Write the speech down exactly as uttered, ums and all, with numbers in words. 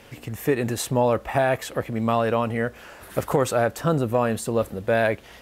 It can fit into smaller packs or can be mollied on here. Of course, I have tons of volume still left in the bag.